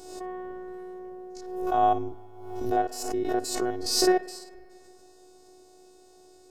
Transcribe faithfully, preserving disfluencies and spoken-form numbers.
Um, that's the F string six.